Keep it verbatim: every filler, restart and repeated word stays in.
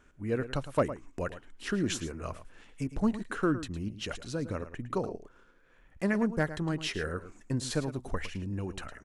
We had a tough fight, but, curiously enough, a point occurred to me just as I got up to go, and I went back to my chair and settled the question in no time.